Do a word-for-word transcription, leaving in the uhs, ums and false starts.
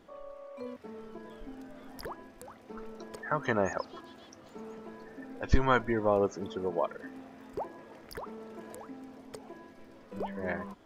How can I help? I threw my beer bottles into the water. Track